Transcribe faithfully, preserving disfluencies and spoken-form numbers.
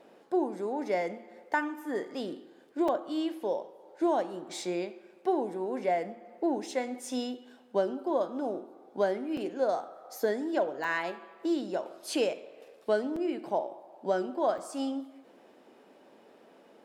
不如人，当自砺。若衣服，若饮食，不如人，勿生戚。闻过怒，闻欲乐，损有来，益有却。闻欲恐，闻过心。